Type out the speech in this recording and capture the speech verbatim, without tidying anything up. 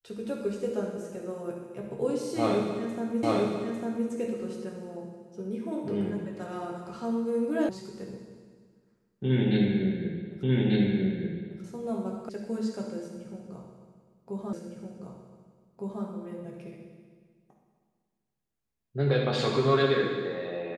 ちょくちょくしてたんですけど、やっぱ美味しいラーメン屋さん見つけ、ラーメン屋さん見つけたとしても、その日本と比べたら、なんか半分ぐらい美味しくても、うんうんうんうん。うんうんうんうん。なんかそんなんばっかり。めっちゃ恋しかったです、日本が。ご飯、日本が。ご飯の麺だけ。なんかやっぱ食のレベルって